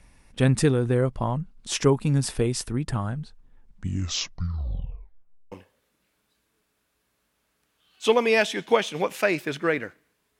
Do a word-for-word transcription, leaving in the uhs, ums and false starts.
Gentilla thereupon, stroking his face three times, be a spoon. So let me ask you a question. What faith is greater?